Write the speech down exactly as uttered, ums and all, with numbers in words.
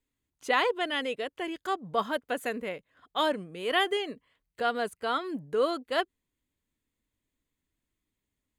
چائے بنانے کا طریقہ بہت پسند ہے اور میرا دن کم از کم دو کپ